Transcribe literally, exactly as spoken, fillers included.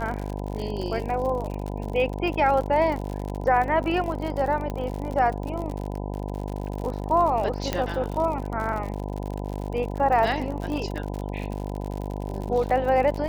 वरना वो देखते क्या होता है, जाना भी है मुझे जरा, मैं देखने जाती हूँ उसको, उसके अच्छा ससुर को। हाँ, देख कर है आती हूँ कि अच्छा होटल वगैरह तो